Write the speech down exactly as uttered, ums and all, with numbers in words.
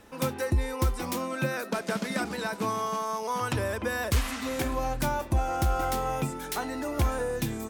And you know I hate you.